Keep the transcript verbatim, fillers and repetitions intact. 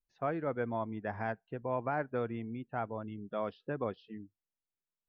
چیزهایی را به ما می‌دهد که باور داریم می‌توانیم داشته باشیم.